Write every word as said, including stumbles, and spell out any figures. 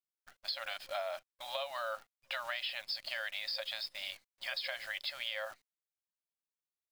sort of uh, lower duration securities, such as the U S Treasury two-year